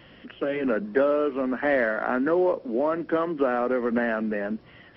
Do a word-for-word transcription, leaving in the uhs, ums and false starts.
saying a dozen hair. I know one comes out every now and then.